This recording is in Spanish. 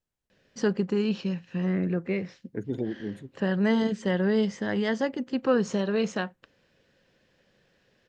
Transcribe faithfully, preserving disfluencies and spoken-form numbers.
Eso que te dije, fe- lo que es Eso es un, un- Fernet, cerveza. ¿Y allá qué tipo de cerveza?